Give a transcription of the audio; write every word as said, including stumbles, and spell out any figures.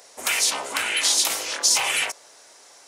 It's a waste.